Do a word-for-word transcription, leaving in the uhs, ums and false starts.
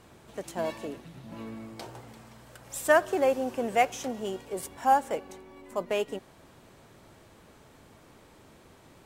the turkey. Circulating convection heat is perfect for baking